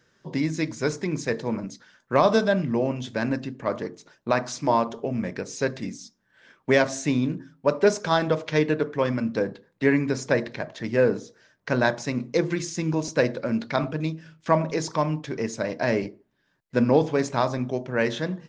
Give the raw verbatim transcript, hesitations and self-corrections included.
these existing settlements rather than launch vanity projects like smart or mega cities. We have seen what this kind of cadre deployment did during the state capture years, collapsing every single state-owned company from Eskom to S A A. The North West Housing Corporation